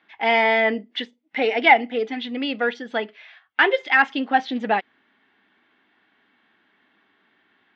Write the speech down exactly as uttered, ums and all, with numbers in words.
and just pay, again, pay attention to me versus like, I'm just asking questions about